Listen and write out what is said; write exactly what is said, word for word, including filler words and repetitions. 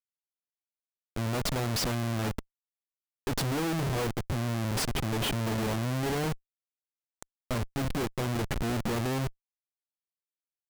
And that's why I'm saying, like, it's really hard depending on the situation that you're in today. I think you'll find a true brother